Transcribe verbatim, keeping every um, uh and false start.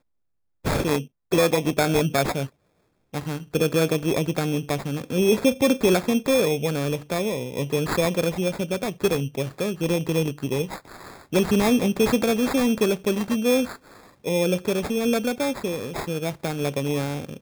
Sí, creo que aquí también pasa. Ajá, pero creo que aquí, aquí también pasa, ¿no? Y eso es porque la gente, o bueno, el Estado, o quien sea que reciba esa plata, quiere impuestos, quiere, quiere liquidez. Y al final, ¿en qué se traduce? En que los políticos o los que reciben la plata se, se gastan la comida